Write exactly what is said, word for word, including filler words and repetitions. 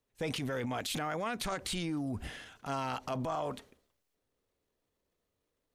Thank you very much. Now, I want to talk to you uh, about